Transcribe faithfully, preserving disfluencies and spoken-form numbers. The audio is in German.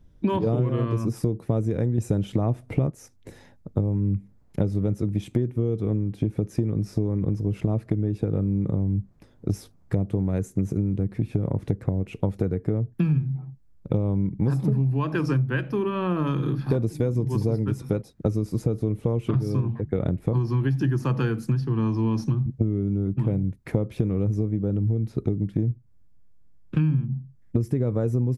noch, Ja, ja, das oder? ist so quasi eigentlich sein Schlafplatz. Ähm, also wenn es irgendwie spät wird und wir verziehen uns so in unsere Schlafgemächer, dann ähm, ist Gato meistens in der Küche, auf der Couch, auf der Decke. Hm. Ähm, Hat, musste, wo, wo hat er sein Bett oder ja, hat, das wäre wo ist das sozusagen das Bett? Bett. Also es ist halt so eine Ach flauschige so. Decke einfach. Aber so ein richtiges hat er jetzt nicht oder sowas, ne? Nö, nö, Hm. kein Körbchen oder so wie bei einem Hund irgendwie. Hm. Lustigerweise muss